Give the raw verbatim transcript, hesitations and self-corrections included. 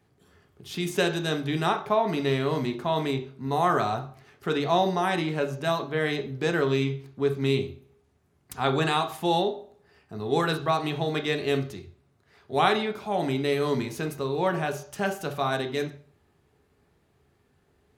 But she said to them, "Do not call me Naomi, call me Mara, for the Almighty has dealt very bitterly with me. I went out full, and the Lord has brought me home again empty. Why do you call me Naomi, since the Lord has testified against